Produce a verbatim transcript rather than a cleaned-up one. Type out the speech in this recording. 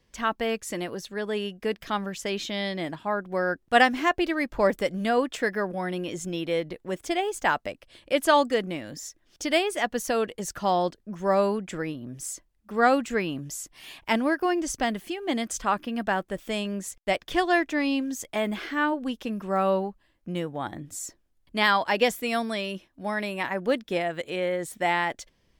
topics, and it was really good conversation and hard work. But I'm happy to report that no trigger warning is needed with today's topic. It's all good news. Today's episode is called Grow Dreams. Grow Dreams. And we're going to spend a few minutes talking about the things that kill our dreams and how we can grow new ones. Now, I guess the only warning I would give is that